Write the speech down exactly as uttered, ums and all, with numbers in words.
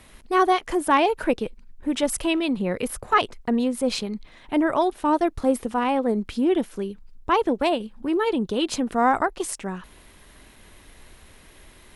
Now that Keziah Cricket, who just came in here, is quite a musician, and her old father plays the violin beautifully. By the way, we might engage him for our orchestra.